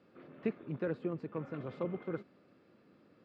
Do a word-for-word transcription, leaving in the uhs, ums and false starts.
tych interesujących koncern zasobu, które